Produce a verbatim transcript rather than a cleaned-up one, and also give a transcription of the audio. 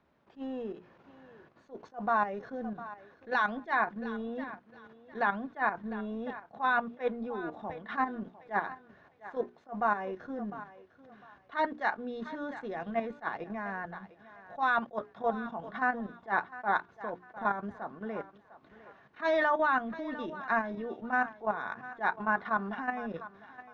ที่สุขสบายขึ้นหลังจากนี้หลังจากนี้ความเป็นอยู่ของท่านจะสุขสบายขึ้นท่านจะมีชื่อเสียงในสายงานความอดทนของท่านจะประสบความสำเร็จให้ระวังผู้หญิงอายุมากกว่าจะมาทำให้